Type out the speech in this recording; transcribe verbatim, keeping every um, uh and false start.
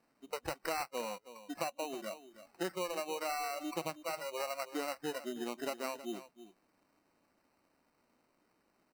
tutto attaccato, mi fa paura. Questo ora lavora, Luca Pastano lavora la mattina e la sera, quindi non ce l'abbiamo più.